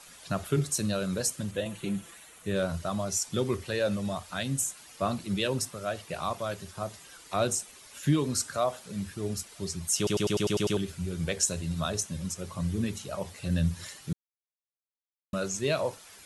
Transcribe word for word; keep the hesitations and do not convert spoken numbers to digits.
knapp fünfzehn Jahre Investmentbanking, der damals Global Player Nummer eins Bank im Währungsbereich gearbeitet hat, als Führungskraft in Führungsposition von Jürgen Wechsler, den die meisten in unserer Community auch kennen. Sehr auf